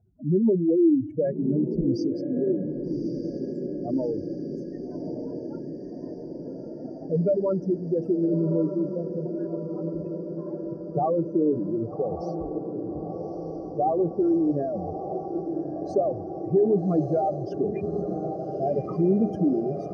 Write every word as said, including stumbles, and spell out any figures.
minimum wage back in nineteen sixty-eight. I'm old. Anybody want to take a guess what minimum wage is back then? one dollar thirty, you were close. one dollar thirty an hour. So, here was my job description. I had to clean the tools.